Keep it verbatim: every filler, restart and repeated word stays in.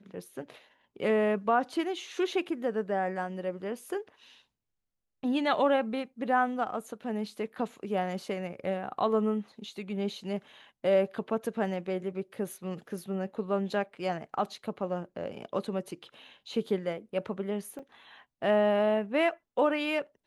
değerlendirebilirsin. Ee, bahçeni şu şekilde de değerlendirebilirsin. Yine oraya bir branda asıp hani işte kaf yani şeyini e, alanın işte güneşini e, kapatıp hani belli bir kısmın kısmını kullanacak yani aç kapalı e, otomatik şekilde yapabilirsin. E, ve orayı